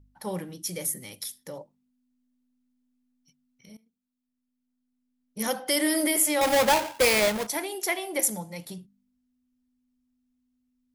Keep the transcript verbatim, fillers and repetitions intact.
通る道ですね、きっと。えやってるんですよ。もうだって、もうチャリンチャリンですもんね、きっ